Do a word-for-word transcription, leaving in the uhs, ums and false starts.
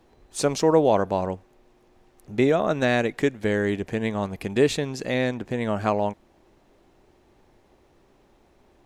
some sort of water bottle. Beyond that, it could vary depending on the conditions and depending on how long